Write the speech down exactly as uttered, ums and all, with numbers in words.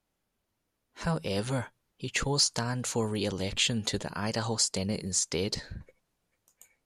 However, he chose stand for re-election to the Idaho Senate instead.